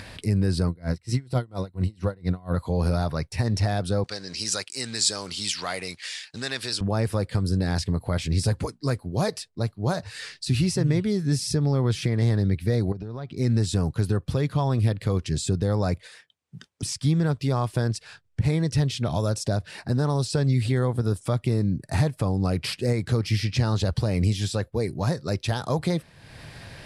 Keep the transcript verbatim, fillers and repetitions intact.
in the zone, guys. Because he was talking about like when he's writing an article, he'll have like ten tabs open and he's like in the zone, he's writing. And then if his wife like comes in to ask him a question, he's like, what, like what, like what? So he said maybe this is similar with Shanahan and McVay, where they're like in the zone because they're play calling head coaches. So they're like scheming up the offense, paying attention to all that stuff. And then all of a sudden you hear over the fucking headphone, like, hey, coach, you should challenge that play. And he's just like, wait, what? Like, chat? Okay.